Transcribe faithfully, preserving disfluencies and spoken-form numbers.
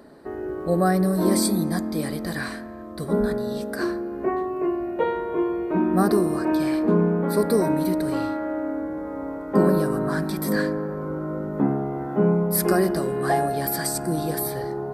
お前の癒しになってやれたらどんなにいいか。窓を開け外を見るといい。今夜は満月だ。疲れたお前を優しく癒す